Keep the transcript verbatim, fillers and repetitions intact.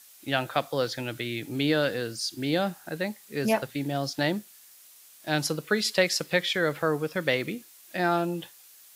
young couple is going to be Mia is Mia, I think, is yep. the female's name. And so the priest takes a picture of her with her baby, and